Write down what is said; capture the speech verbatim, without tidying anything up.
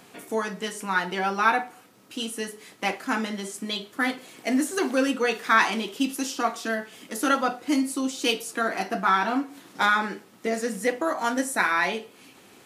for this line. There are a lot of pieces that come in this snake print, and this is a really great cotton. It keeps the structure. It's sort of a pencil shaped skirt at the bottom. Um, there's a zipper on the side.